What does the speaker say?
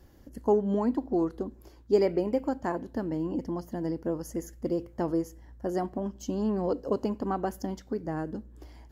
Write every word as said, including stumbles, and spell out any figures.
ficou muito curto. E ele é bem decotado também. Eu tô mostrando ali pra vocês que teria que talvez fazer um pontinho, ou, ou tem que tomar bastante cuidado.